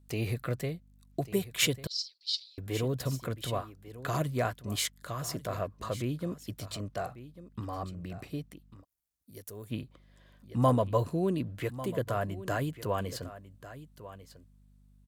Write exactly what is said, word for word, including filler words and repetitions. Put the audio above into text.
तेः कृते उपेक्षितस्य विरोधं कृत्वा कार्यात् निष्कासितः भवेयम् इति चिन्ता मां बिभेति, यतो हि मम बहूनि व्यक्तिगतानि दायित्वानि सन्ति।